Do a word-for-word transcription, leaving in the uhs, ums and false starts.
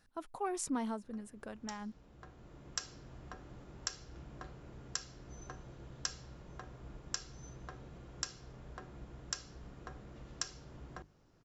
Of course my husband is a good man.